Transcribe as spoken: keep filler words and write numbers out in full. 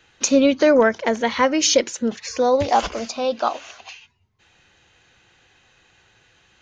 continued their work as the heavy ships moved slowly up Leyte Gulf.